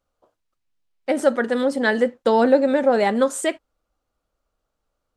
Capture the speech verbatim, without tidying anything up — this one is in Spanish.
El soporte emocional de todo lo que me rodea. No sé